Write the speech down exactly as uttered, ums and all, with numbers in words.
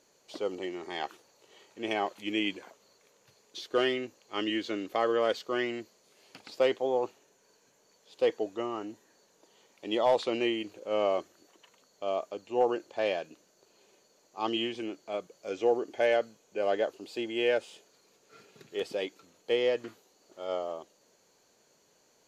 seventeen and a half. Anyhow, you need screen. I'm using fiberglass screen, staple, staple gun, and you also need uh, uh, absorbent pad. I'm using a absorbent pad that I got from C V S. It's a bed uh,